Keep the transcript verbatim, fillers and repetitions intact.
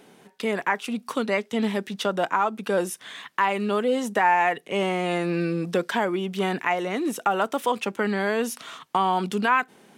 can actually connect and help each other out, because I noticed that in the Caribbean islands, a lot of entrepreneurs um, do not